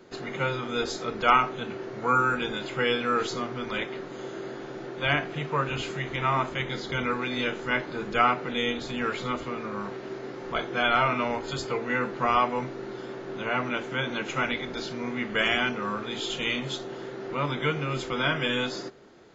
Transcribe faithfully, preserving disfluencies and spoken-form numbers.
because of this adopted word in the trailer or something like that. People are just freaking out, think it's going to really affect the adopted agency or something or like that. I don't know, it's just a weird problem. They're having a fit and they're trying to get this movie banned or at least changed. Well, the good news for them is